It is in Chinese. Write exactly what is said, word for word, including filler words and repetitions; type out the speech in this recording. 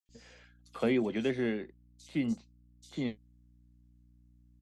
可以，我觉得是近近